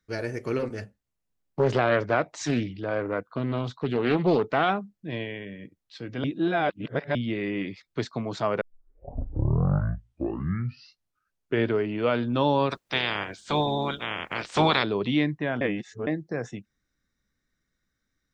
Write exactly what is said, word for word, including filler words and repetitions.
lugares de Colombia. Pues la verdad, sí, la verdad conozco, yo vivo en Bogotá, eh, soy de la isla y eh, pues como sabrás, pero he ido al norte, al sur, a- al sur, al oriente, al oriente, así